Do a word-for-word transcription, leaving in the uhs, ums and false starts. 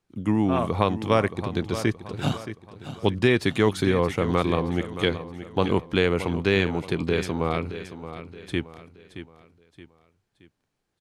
groove-hantverket att det inte sitter. Och det tycker jag också gör sig mellan mycket man upplever som demo till det som är typ